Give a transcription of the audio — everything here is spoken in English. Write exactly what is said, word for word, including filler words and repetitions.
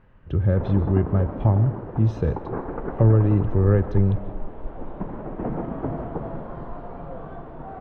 "To have you grip my palm," he said, already regretting